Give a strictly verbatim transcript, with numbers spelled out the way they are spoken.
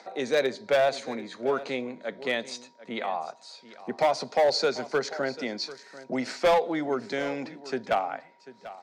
is at his best when he's working against the odds. The Apostle Paul says in First Corinthians, we felt we were doomed to die.